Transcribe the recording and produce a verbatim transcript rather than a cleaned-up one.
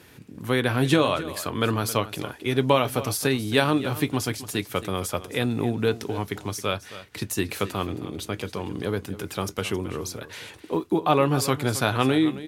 vad är det han gör liksom, med de här sakerna? Är det bara för att han säger, han, han fick massa kritik för att han hade satt n-ordet och han fick massa kritik för att han snackat om, jag vet inte, transpersoner och sådär. Och, och alla de här sakerna så här, han har ju